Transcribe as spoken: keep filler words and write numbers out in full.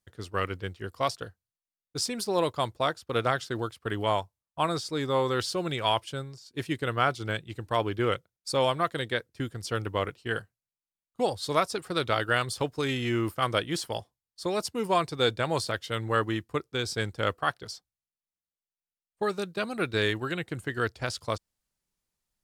is routed into your cluster. This seems a little complex, but it actually works pretty well. Honestly, though, there's so many options. If you can imagine it, you can probably do it. So I'm not going to get too concerned about it here. Cool, so that's it for the diagrams. Hopefully you found that useful. So let's move on to the demo section where we put this into practice. For the demo today, we're going to configure a test cluster.